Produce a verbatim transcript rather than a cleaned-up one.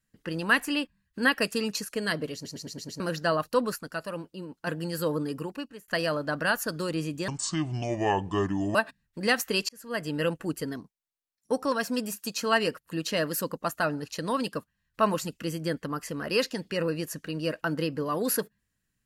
предпринимателей на Котельнической набережной. Их ждал автобус, на котором им организованной группой предстояло добраться до резиденции в Новоогарёво для встречи с Владимиром Путиным. Около восьмидесяти человек, включая высокопоставленных чиновников, помощник президента Максим Орешкин, первый вице-премьер Андрей Белоусов,